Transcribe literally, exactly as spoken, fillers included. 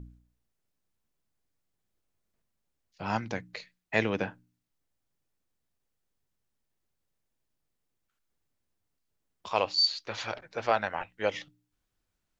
فهمتك، حلو ده. خلاص اتفق... اتفقنا يا معلم، يلا.